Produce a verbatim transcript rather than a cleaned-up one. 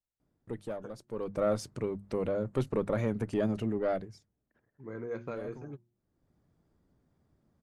bloquearlas por otras productoras, pues por otra gente que iba en otros lugares. Bueno, ya Era sabes, como,